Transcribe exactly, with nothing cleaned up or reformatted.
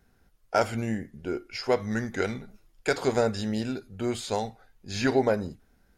Avenue de Schwabmünken, quatre-vingt-dix mille deux cents Giromagny